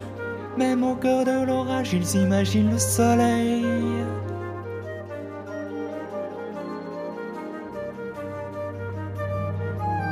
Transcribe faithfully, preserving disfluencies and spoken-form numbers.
Même au cœur de l'orage, ils imaginent le soleil.